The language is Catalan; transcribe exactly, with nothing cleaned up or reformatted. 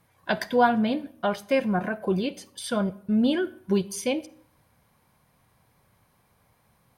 Actualment els termes recollits són mil vuit-cents.